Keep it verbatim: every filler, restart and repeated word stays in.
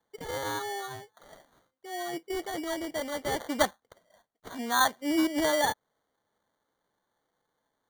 Tidak ada tidak tidak penat ini lah.